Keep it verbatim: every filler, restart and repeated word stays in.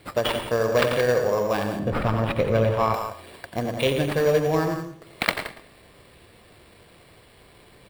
especially for winter or when the summers get really hot and the pavements are really warm.